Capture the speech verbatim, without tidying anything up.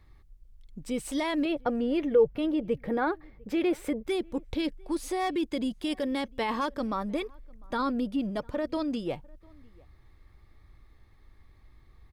जिसलै में अमीर लोकें गी दिक्खनां जेह्ड़े सिद्धे पुट्ठे कुसै बी तरीके कन्नै पैहा कमांदे न तां मिगी नफरत होंदी ऐ।